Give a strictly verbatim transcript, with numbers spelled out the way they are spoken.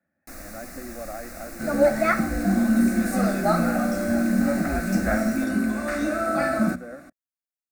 And I tell you what, I... I really... There.